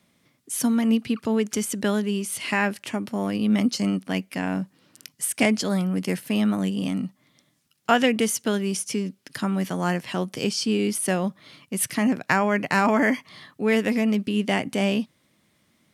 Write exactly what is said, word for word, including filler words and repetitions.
So many people with disabilities have trouble. You mentioned like uh, scheduling with your family, and other disabilities too come with a lot of health issues. So it's kind of hour to hour where they're going to be that day.